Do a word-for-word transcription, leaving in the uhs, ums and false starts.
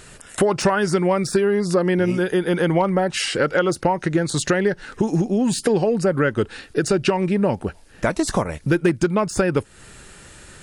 Four tries in one series, I mean, in in, in one match at Ellis Park against Australia. Who, who, who still holds that record? It's a Jongi Nokwe. That is correct. They, they did not say the